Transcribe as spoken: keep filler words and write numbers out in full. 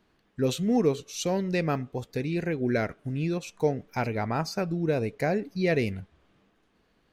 Los muros son de mampostería irregular unidos con argamasa dura de cal y arena.